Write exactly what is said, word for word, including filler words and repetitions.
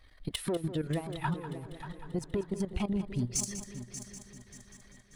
It formed a red hole as big as a penny piece.